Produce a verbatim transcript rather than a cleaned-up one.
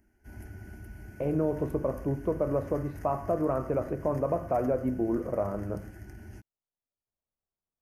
È noto soprattutto per la sua disfatta durante la seconda battaglia di Bull Run.